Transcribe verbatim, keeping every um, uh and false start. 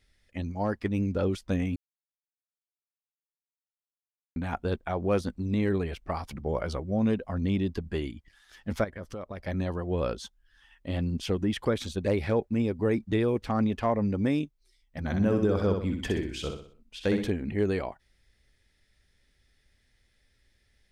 and marketing those things. Now that I wasn't nearly as profitable as I wanted or needed to be. In fact, I felt like I never was. And so these questions today helped me a great deal. Tanya taught them to me, and I know they'll help you too. So stay tuned. Here they are.